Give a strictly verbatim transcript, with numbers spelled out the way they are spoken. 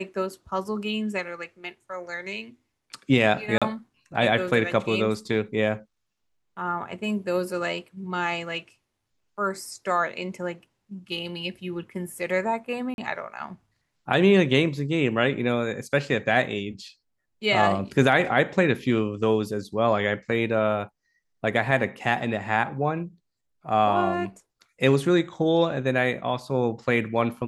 like those puzzle games that are like meant for learning. Yeah, you know? yeah. I, like I played a couple games. of those too. Yeah. Um, I think those are like my like first start into like gaming, if you would consider that gaming. I don't know. I mean, a game's a game, right? You know, especially at that age. Yeah. Because um, I I played a few of those as well. Like I played uh, like I had a Cat in the Hat one. Um, what? It was really cool. And then I also played one from